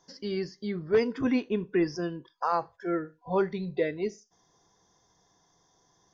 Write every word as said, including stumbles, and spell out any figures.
is eventually imprisoned after holding Dennis.